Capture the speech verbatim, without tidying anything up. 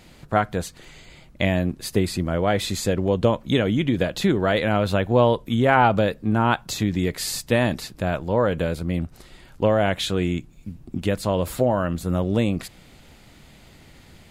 practice. And Stacy, my wife, she said, well, don't, you know, you do that too, right? And I was like, well, yeah, but not to the extent that Laura does. I mean, Laura actually gets all the forums and the links